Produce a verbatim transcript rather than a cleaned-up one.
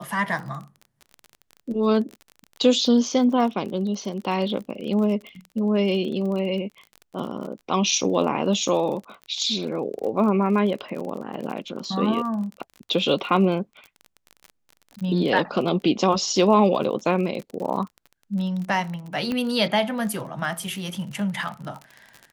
发展吗？我就是现在反正就先待着呗，因为因为因为呃，当时我来的时候是我爸爸妈妈也陪我来来着，所以哦，就是他们也明白，可能比较希望我留在美国。明白，明白，因为你也待这么久了嘛，其实也挺正常的。